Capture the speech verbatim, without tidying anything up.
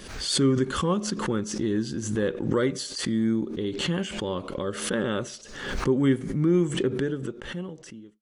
So the consequence is, is that writes to a cache block are fast, but we've moved a bit of the penalty of